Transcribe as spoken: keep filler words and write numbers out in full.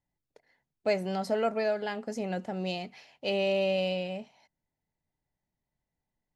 Pues no solo ruido blanco, sino también eh,